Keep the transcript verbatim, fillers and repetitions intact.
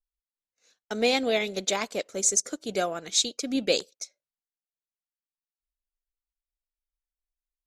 A man wearing a jacket places cookie dough on a sheet to be baked.